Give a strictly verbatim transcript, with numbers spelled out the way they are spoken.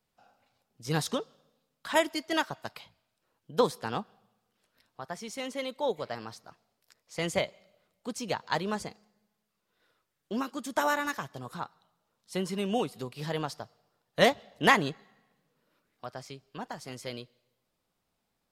地なし君、帰ると言ってなかったっけ？どうしたの？私先生にこう答えました。先生、口がありません。うまく伝わらなかったのか、先生にもう一度聞かれました。え、何？私また先生に、